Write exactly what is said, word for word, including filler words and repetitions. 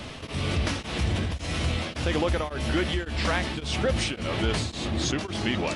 Take a look at our Goodyear track description of this super speedway.